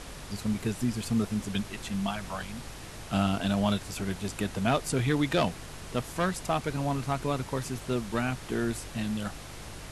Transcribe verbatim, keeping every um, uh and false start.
this one because these are some of the things that have been itching my brain, uh, and I wanted to sort of just get them out. So here we go. The first topic I want to talk about, of course, is the Raptors and their